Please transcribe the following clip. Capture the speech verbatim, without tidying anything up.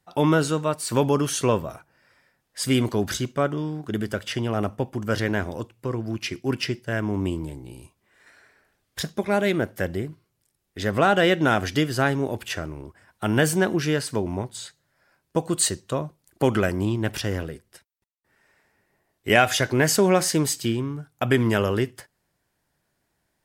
omezovat svobodu slova, s výjimkou případů, kdyby tak činila na popud veřejného odporu vůči určitému mínění. Předpokládejme tedy, že vláda jedná vždy v zájmu občanů a nezneužije svou moc, pokud si to podle ní nepřeje lid. Já však nesouhlasím s tím, aby měl lid